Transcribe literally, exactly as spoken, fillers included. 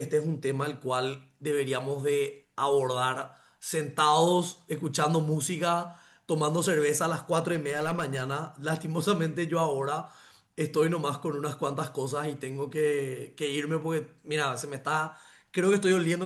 este es un tema el cual deberíamos de abordar sentados, escuchando música, tomando cerveza a las cuatro y media de la mañana. Lastimosamente yo ahora estoy nomás con unas cuantas cosas y tengo que, que irme porque, mira, se me está, creo que estoy oliendo